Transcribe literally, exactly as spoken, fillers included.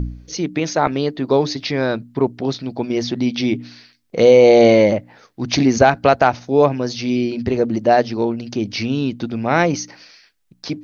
esse pensamento, igual você tinha proposto no começo ali, de é, utilizar plataformas de empregabilidade, igual o LinkedIn e tudo mais, que